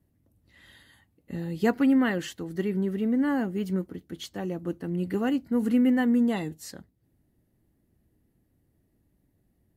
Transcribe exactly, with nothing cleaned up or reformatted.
Я понимаю, что в древние времена ведьмы предпочитали об этом не говорить, но времена меняются.